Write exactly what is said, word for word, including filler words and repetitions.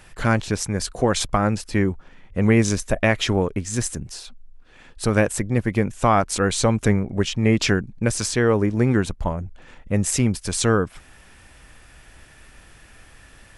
consciousness corresponds to and raises to actual existence, so that significant thoughts are something which nature necessarily lingers upon and seems to serve.